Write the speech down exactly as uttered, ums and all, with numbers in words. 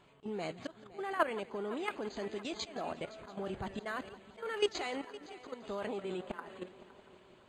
In mezzo una laurea in economia con centodieci lode, amori patinati e una vicenda dai contorni delicati.